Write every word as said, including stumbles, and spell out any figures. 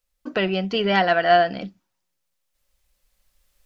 Súper bien tu idea, la verdad, Daniel.